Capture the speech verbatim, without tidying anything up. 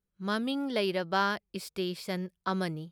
ꯃꯃꯤꯡ ꯂꯩꯔꯕ ꯁ꯭ꯇꯦꯁꯟ ꯑꯃꯅꯤ꯫